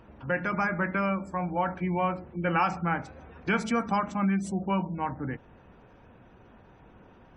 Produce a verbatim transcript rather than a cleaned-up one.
better by better from what he was in the last match. Just your thoughts on his superb not today.